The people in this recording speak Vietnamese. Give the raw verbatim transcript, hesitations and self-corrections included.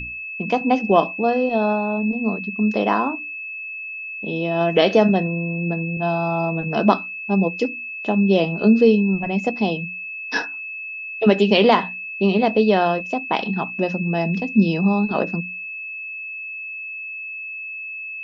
tìm cách network với uh, mấy người trong công ty đó, thì uh, để cho mình mình uh, mình nổi bật hơn một chút trong dàn ứng viên mà đang xếp hàng. Nhưng mà chị nghĩ là chị nghĩ là bây giờ các bạn học về phần mềm chắc nhiều hơn học về phần